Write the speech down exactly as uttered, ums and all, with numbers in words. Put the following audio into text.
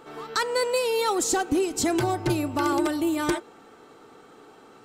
अन्ननी औषधी छे मोटी बावलिया।